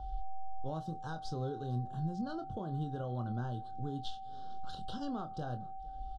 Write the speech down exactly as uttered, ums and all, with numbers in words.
Well, I think absolutely, and, and there's another point here that I want to make, which like it came up, Dad,